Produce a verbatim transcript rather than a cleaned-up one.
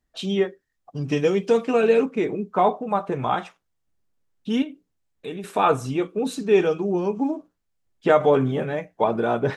tinha, entendeu? Então aquilo ali era o quê? Um cálculo matemático que ele fazia considerando o ângulo que a bolinha, né, quadrada,